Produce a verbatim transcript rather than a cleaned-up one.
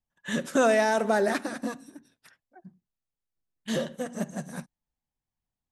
Me voy a dar bala.